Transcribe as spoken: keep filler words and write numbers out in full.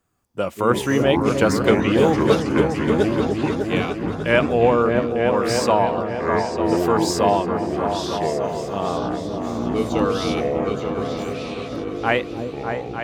The first remake with Jessica Biel? Yeah. And, or, or Saw. The first Saw. Um, those are, uh, those are, uh, I, I, I